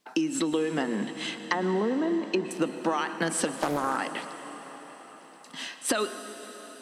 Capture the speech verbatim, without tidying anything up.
is lumen, and lumen is the brightness of the light. So